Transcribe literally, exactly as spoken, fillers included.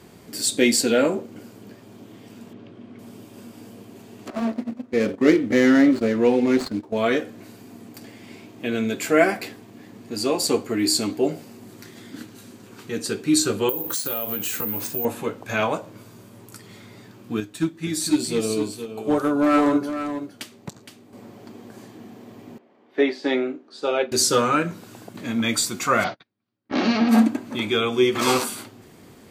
to space it out. They have great bearings, they roll nice and quiet. And then the track is also pretty simple. It's a piece of oak salvaged from a four foot pallet with two pieces, two pieces of, of quarter round, round facing side to side, and makes the track. You gotta leave enough